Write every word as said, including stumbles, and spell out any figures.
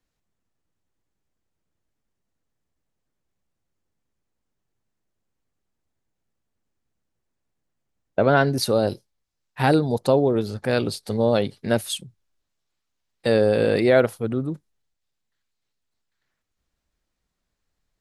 طب انا عندي سؤال. هل مطور الذكاء الاصطناعي نفسه آه يعرف حدوده؟